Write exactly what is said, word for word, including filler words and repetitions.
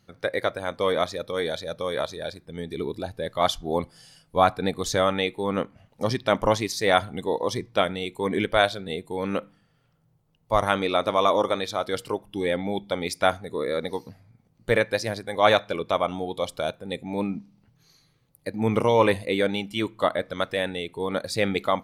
että eka tehdään toi asia, toi asia, toi asia ja sitten myyntiluvut lähtee kasvuun, vaan että niin kuin se on niin kuin osittain prosesseja, niin kuin osittain niin kuin ylipäänsä niin kuin parhaimmillaan tavalla organisaatiostruktuurien muuttamista, niin kuin, niin kuin periaatteessa ihan sitten niin kuin ajattelutavan muutosta, että niin kuin mun, että mun rooli ei ole niin tiukka, että mä teen niin kuin semmikampanjoita